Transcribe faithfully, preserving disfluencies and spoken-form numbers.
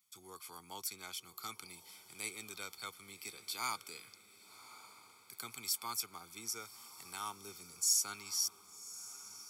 to work for a multinational company, and they ended up helping me get a job there. The company sponsored my visa, and now I'm living in sunny